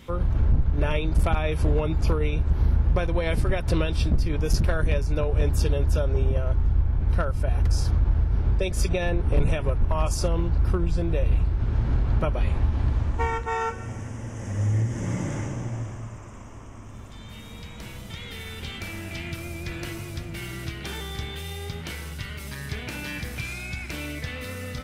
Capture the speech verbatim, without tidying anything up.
nine five one three. By the way, I forgot to mention too, this car has no incidents on the uh, Carfax. Thanks again, and have an awesome cruising day. Bye-bye.